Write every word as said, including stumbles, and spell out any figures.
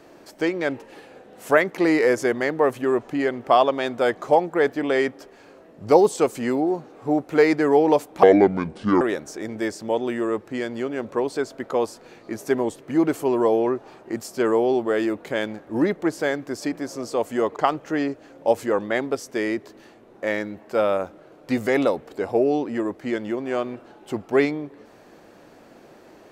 thing. And frankly, as a member of European Parliament, I congratulate those of you who play the role of parliamentarians in this Model European Union process, because it's the most beautiful role. It's the role where you can represent the citizens of your country, of your member state, and uh, develop the whole European Union to bring